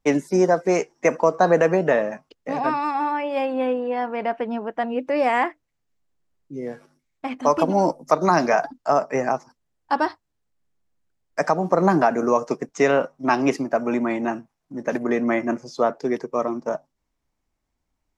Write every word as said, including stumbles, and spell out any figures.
provinsi tapi tiap kota beda-beda ya, ya kan? Oh iya iya iya, beda penyebutan gitu ya. Iya. Eh tapi. Oh kamu pernah nggak? Oh ya apa? Apa? Eh kamu pernah nggak dulu waktu kecil nangis minta beli mainan, minta dibeliin mainan sesuatu gitu ke orang tua?